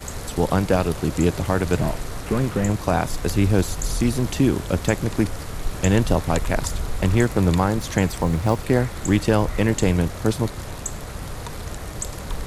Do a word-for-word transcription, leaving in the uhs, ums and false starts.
This will undoubtedly be at the heart of it all. Join Graham Class as he hosts Season two of Technically, an Intel podcast, and hear from the minds transforming healthcare, retail, entertainment, personal...